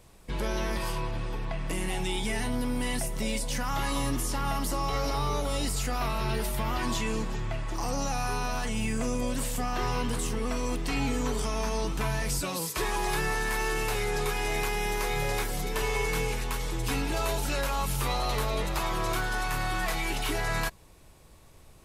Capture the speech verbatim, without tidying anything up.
And in the end, amidst these trying times, I'll always try to find you. I'll lie to you to find the truth that you hold back. So stay with me. You know that I'll follow.